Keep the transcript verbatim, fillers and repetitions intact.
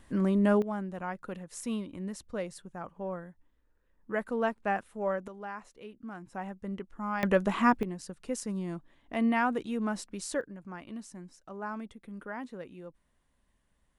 certainly no one that I could have seen in this place without horror. Recollect that for the last eight months I have been deprived of the happiness of kissing you, and now that you must be certain of my innocence, allow me to congratulate you